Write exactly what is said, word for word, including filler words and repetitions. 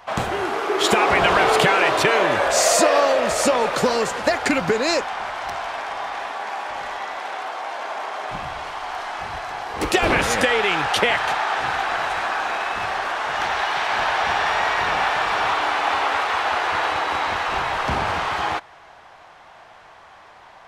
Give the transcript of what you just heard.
Stopping the ref's count at two. So, so close. That could have been it. Devastating kick.